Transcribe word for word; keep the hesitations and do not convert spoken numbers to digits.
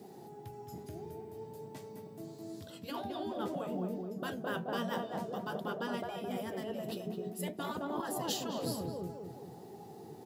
C'est par rapport à ces choses.